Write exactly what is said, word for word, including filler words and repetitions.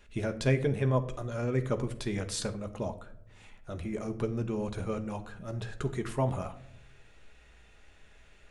He had taken him up an early cup of tea at seven o'clock, and he opened the door to her knock and took it from her.